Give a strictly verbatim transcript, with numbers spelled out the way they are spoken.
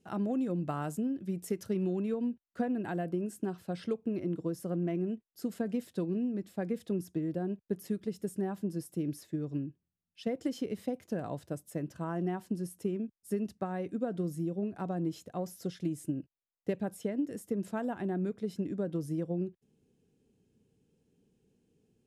Ammoniumbasen wie Cetrimonium können allerdings nach Verschlucken in größeren Mengen zu Vergiftungen mit Vergiftungsbildern bezüglich des Nervensystems führen. Schädliche Effekte auf das Zentralnervensystem sind bei Überdosierung aber nicht auszuschließen. Der Patient ist im Falle einer möglichen Überdosierung